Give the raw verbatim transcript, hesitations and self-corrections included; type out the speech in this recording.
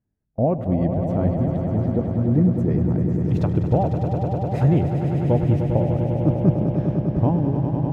Audrey bezeichnet, wo sie doch Lindsay heißt. Ich dachte Bob. Ah nee, Bob hieß Paul. Paul.